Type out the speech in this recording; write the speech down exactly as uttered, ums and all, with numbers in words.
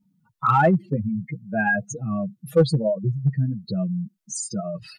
I think that, um, first of all, this is the kind of dumb stuff